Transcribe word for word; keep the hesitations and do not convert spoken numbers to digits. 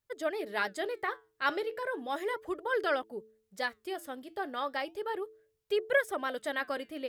ଜଣେ ରାଜନେତା ଆମେରିକାର ମହିଳା ଫୁଟବଲ ଦଳକୁ ଜାତୀୟ ସଙ୍ଗୀତ ନ ଗାଇଥିବାରୁ ତୀବ୍ର ସମାଲୋଚନା କରିଥିଲେ।